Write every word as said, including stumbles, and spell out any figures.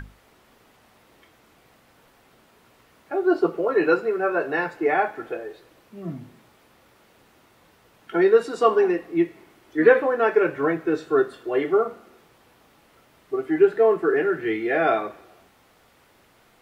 Kind of disappointed. It doesn't even have that nasty aftertaste. Hmm. I mean, this is something that you, you're definitely not going to drink this for its flavor. But if you're just going for energy, yeah.